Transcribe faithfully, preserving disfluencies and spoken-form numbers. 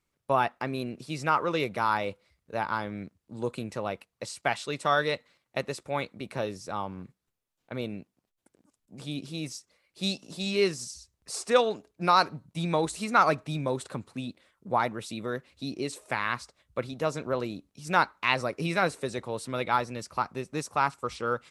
But, I mean, he's not really a guy that I'm looking to, like, especially target at this point because, um, I mean, he he's he he is still not the most, he's not, like, the most complete wide receiver. He is fast, but he doesn't really, he's not as, like, he's not as physical as some of the guys in his class, this, this class for sure.